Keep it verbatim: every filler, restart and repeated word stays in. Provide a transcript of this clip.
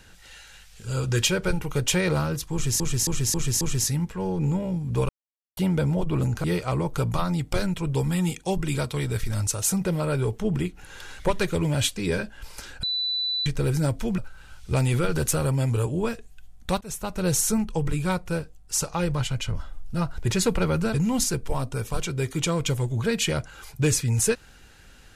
De ce? Pentru că ceilalți pur și, pur și, pur și, pur și, pur și simplu nu doresc schimbe modul în care ei alocă banii pentru domenii obligatorii de finanțat. Suntem la radio public, poate că lumea știe, și televiziunea publică, la nivel de țară membră U E, toate statele sunt obligate să aibă așa ceva. Da? Deci este o prevedere, nu se poate face decât ce a făcut Grecia, desfințe